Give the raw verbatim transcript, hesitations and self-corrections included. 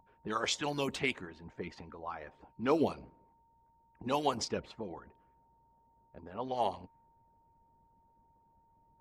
There are still no takers in facing Goliath. No one, no one steps forward. And then along